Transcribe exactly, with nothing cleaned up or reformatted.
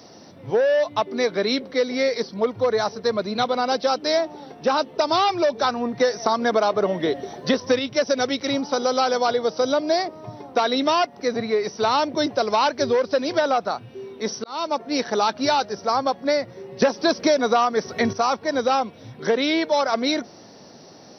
वो अपने गरीब के लिए इस मुल्क को रियासत मदीना बनाना चाहते हैं, जहां तमाम लोग कानून के सामने बराबर होंगे। जिस तरीके से नबी करीम सल्लल्लाहु अलैहि वसल्लम ने तालीमात के जरिए इस्लाम कोई तलवार के जोर से नहीं फैला था, इस्लाम अपनी अखलाकियात, इस्लाम अपने जस्टिस के निज़ाम, इंसाफ के निज़ाम, गरीब और अमीर